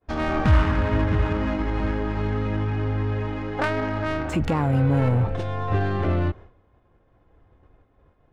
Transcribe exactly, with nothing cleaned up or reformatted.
To Gary Moore.